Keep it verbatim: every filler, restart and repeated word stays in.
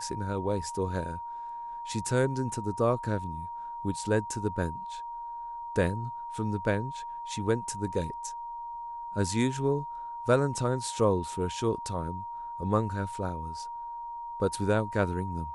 in her waist or hair, she turned into the dark avenue which led to the bench. Then, from the bench, she went to the gate. As usual, Valentine strolled for a short time among her flowers, but without gathering them.